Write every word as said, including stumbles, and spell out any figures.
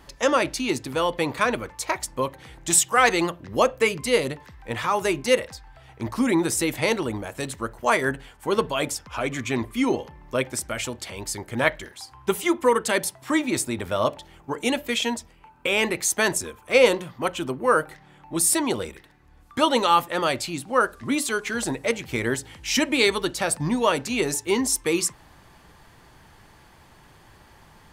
M I T is developing kind of a textbook describing what they did and how they did it, including the safe handling methods required for the bike's hydrogen fuel, like the special tanks and connectors. The few prototypes previously developed were inefficient and expensive, and much of the work was simulated. Building off M I T's work, researchers and educators should be able to test new ideas in space